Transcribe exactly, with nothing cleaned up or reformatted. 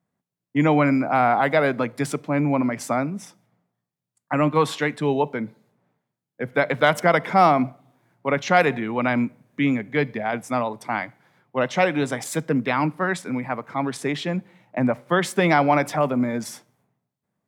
You know, when uh, I got to like discipline one of my sons, I don't go straight to a whooping. If that if that's got to come, what I try to do when I'm being a good dad, it's not all the time. What I try to do is I sit them down first and we have a conversation. And the first thing I want to tell them is,